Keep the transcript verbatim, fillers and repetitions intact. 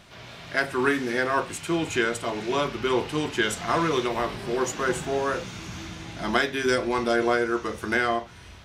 After reading the Anarchist tool chest, I would love to build a tool chest. I really don't have the floor space for it. I may do that one day later, but for now,